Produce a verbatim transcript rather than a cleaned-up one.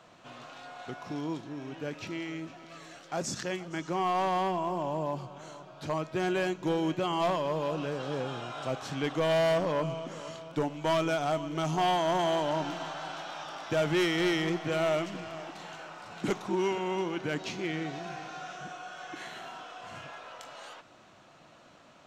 به کودکی از خیمگاه تا دل گودال قتلگاه دنبال عمه هام دویدم. به کودکی